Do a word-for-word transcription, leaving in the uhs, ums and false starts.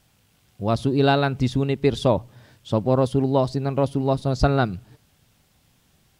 Wasu ilalan disuni pirsa sapa Rasulullah sinten Rasulullah sallallahu alaihi wasallam